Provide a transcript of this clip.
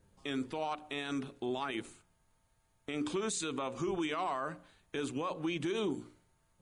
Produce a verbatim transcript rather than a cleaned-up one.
in thought and life. Inclusive of who we are is what we do.